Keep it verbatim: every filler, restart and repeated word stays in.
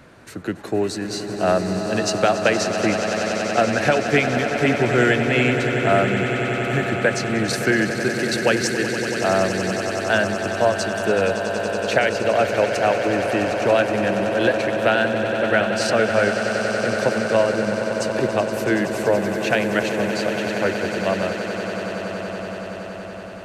For good causes, um, and it's about basically um, helping people who are in need, um, who could better use food that gets wasted. Um, and part of the charity that I've helped out with is driving an electric van around Soho and Covent Garden to pick up food from chain restaurants such as Coco di Mama.